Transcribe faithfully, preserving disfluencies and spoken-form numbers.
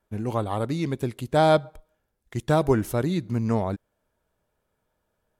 اللغة العربية مثل كتاب كتاب الفريد من نوع